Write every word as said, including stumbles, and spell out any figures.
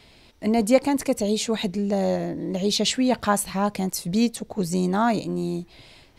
نادية كانت كتعيش واحد العيشه شويه قاصحه، كانت في بيت وكوزينه، يعني